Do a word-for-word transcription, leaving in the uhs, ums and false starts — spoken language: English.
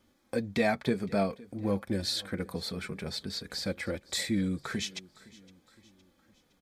adaptive about wokeness, critical social justice, et cetera, to Christian